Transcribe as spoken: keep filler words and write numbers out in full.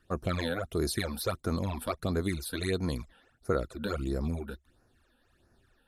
har planerat och iscensatt en omfattande vilseledning för att dölja mordet.